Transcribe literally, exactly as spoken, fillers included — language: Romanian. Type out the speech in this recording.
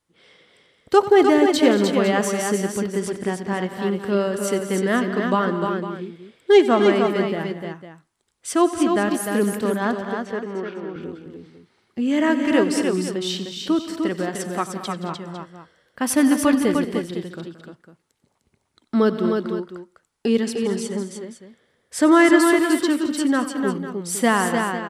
Tocmai de aceea nu voia să se depărteze prea tare, fiindcă se temea că Bandi nu-i va mai vedea. Se opri dar strâmtorat pe țărmul râului. Era greu să uită și tot trebuia să facă ceva ca să-l depărteze pe frică. Mă duc, îi răspunse, să mai răsuflu cel puțin acum, seara,